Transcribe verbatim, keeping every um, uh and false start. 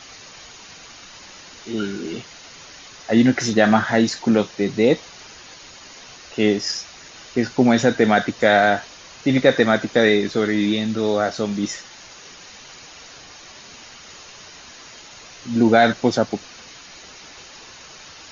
Eh, hay uno que se llama High School of the Dead, que es, que es como esa temática, típica temática de sobreviviendo a zombies. Lugar posapo-